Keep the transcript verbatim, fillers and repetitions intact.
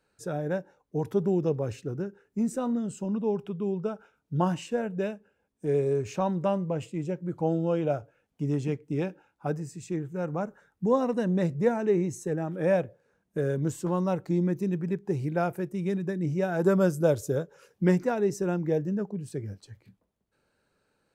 vesaire Orta Doğu'da başladı. İnsanlığın sonu da Orta Doğu'da, mahşerde e, Şam'dan başlayacak bir konvoyla gidecek diye hadis-i şerifler var. Bu arada Mehdi Aleyhisselam eğer e, Müslümanlar kıymetini bilip de hilafeti yeniden ihya edemezlerse, Mehdi Aleyhisselam geldiğinde Kudüs'e gelecek.